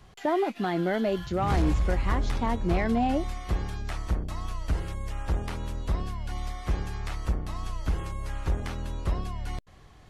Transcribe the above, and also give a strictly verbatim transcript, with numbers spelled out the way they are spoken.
some of my mermaid drawings for hashtag Mermaid.